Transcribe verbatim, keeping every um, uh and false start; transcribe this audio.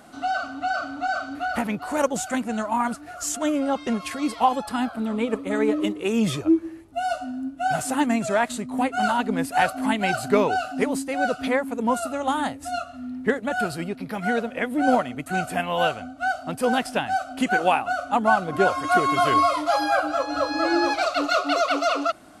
have incredible strength in their arms, swinging up in the trees all the time from their native area in Asia. Now, Siamangs are actually quite monogamous as primates go. They will stay with a pair for the most of their lives. Here at MetroZoo, you can come hear them every morning between ten and eleven. Until next time, keep it wild. I'm Ron McGill for Two at the Zoo.